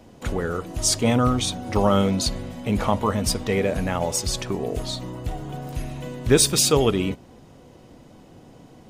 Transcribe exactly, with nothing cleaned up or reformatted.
where scanners, drones, and comprehensive data analysis tools. This facility